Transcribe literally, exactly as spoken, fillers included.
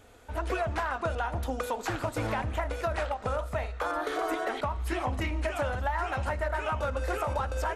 ทั้งเบื้องหน้าเบื้องหลังถูกส่งชื่อเข้าชิงกันแค่นี้ก็เรียกว่าเพอร์เฟกต์ที่แต่ก๊อปชื่อของจริงกันเถิดแล้วหนังไทยจะดังระเบิดมันขึ้นสวรรค์ชั้น